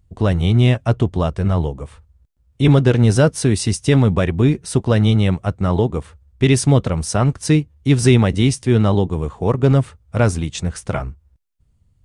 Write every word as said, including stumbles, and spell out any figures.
уклонение от уплаты налогов и модернизацию системы борьбы с уклонением от налогов, пересмотром санкций и взаимодействию налоговых органов различных стран.